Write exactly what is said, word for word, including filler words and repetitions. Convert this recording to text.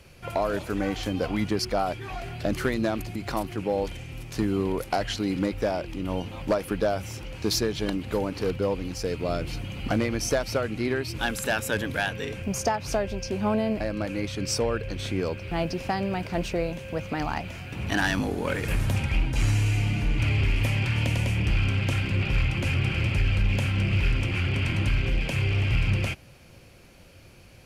our information that we just got and train them to be comfortable to actually make that, you know, life or death decision, go into a building and save lives. My name is Staff Sergeant Dieters. I'm Staff Sergeant Bradley. I'm Staff Sergeant T. Honan. I am my nation's sword and shield. And I defend my country with my life. And I am a warrior.